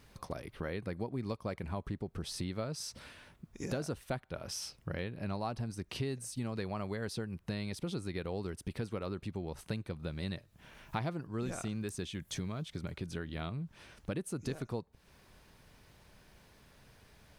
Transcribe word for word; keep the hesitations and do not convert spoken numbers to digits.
like, right? Like what we look like and how people perceive us yeah. does affect us, right? And a lot of times the kids, you know, they want to wear a certain thing, especially as they get older. It's because what other people will think of them in it. I haven't really yeah. seen this issue too much because my kids are young, but it's a difficult